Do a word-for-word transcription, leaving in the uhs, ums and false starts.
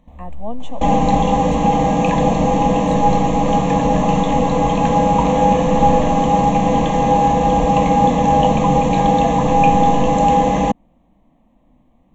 Add one chopped